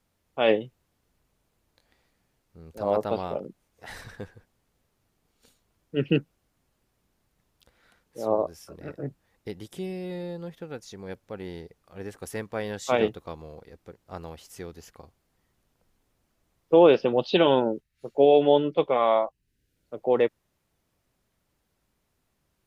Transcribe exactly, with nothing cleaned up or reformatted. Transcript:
はい。いうん、たやー、またま、確かに。いやそうですね。ー、え、理系の人たちもやっぱり、あれですか、先輩の指導はい。とかも、やっぱり、あの、必要ですか？そうですね。もちろん、拷問とか、こう、レ